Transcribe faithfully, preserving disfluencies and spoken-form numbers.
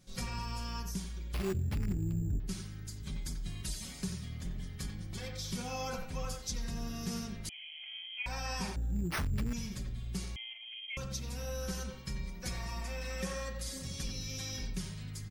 Make sure to put your